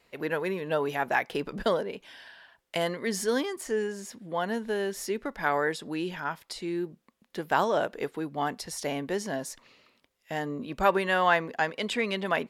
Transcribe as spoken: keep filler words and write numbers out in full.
We don't, we don't even know we have that capability. And resilience is one of the superpowers we have to develop if we want to stay in business. And you probably know I'm I'm entering into my